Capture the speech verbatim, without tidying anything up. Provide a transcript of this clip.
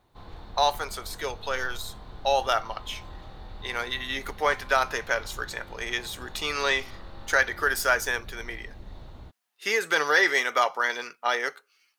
offensive skill players all that much. You know, you, you could point to Dante Pettis, for example. He has routinely tried to criticize him to the media. He has been raving about Brandon Aiyuk